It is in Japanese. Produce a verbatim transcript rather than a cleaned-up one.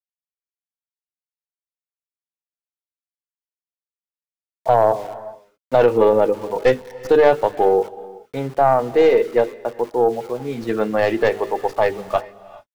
ああ、なるほど、なるほど。え、それはやっぱこう、インターンでやったことをもとに自分のやりたいことをこう細分化